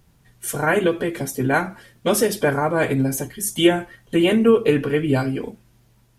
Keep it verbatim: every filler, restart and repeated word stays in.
fray Lope Castelar no se esperaba en la sacristía, leyendo el breviario.